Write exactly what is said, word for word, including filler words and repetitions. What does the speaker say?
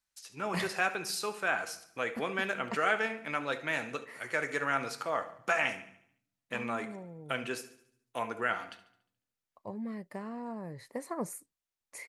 No, it just happens so fast. Like one minute I'm driving and I'm like, man, look, I got to get around this car. Bang. And like, Oh, I'm just on the ground. oh my gosh. That sounds